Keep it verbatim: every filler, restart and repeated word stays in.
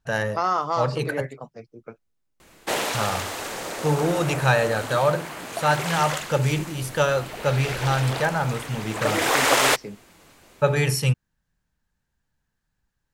है। हाँ हाँ, और एक सुपीरियरिटी कॉम्प्लेक्स, बिल्कुल। हाँ, तो वो दिखाया जाता है। और साथ में आप कबीर, इसका कबीर खान, क्या नाम है उस मूवी का? कबीर सिंह, कबीर सिंह। कबीर सिंह